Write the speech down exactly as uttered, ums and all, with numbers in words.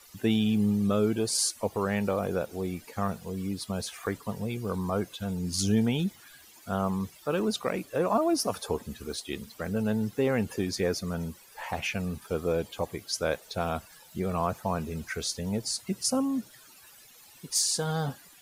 the modus operandi that we currently use most frequently, remote and Zoomy. Um, but it was great. I always love talking to the students, Brendan, and their enthusiasm and passion for the topics that uh, you and I find interesting. It's it's um it's uh,